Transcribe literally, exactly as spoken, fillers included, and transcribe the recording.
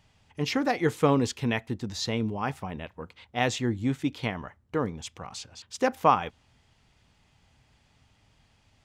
Ensure that your phone is connected to the same Wi-Fi network as your Eufy camera during this process. Step five.